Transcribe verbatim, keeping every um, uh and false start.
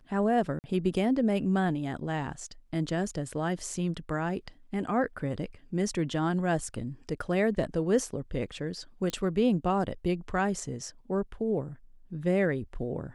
However, he began to make money at last, and just as life seemed bright, an art critic, Mister John Ruskin, declared that the Whistler pictures, which were being bought at big prices, were poor, very poor.